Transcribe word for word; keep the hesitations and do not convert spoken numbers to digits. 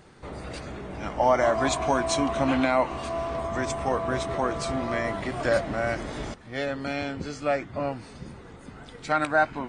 And all that Richport two coming out. Richport, Richport two, man. Get that, man. Yeah, man. Just like um, trying to wrap a